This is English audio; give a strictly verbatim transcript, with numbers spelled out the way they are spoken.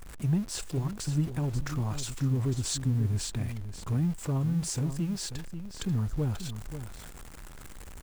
Immense flocks of the albatross flew over the schooner this day, going from southeast to northwest.